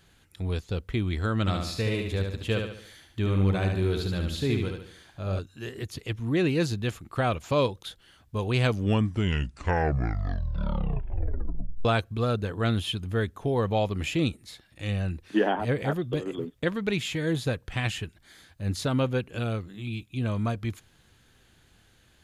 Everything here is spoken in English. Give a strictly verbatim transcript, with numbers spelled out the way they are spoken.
with uh, Pee Wee Herman on stage at the Chip, doing what I do as an M C. But uh, it's it really is a different crowd of folks. But we have one thing in common: black blood that runs to the very core of all the machines. And yeah, everybody absolutely. everybody shares that passion, and some of it, uh, you, you know, might be